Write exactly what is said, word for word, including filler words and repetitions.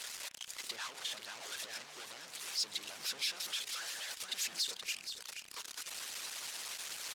Der Hauptverlag der Einwohner sind die Landwirtschaft und der Viehzucht.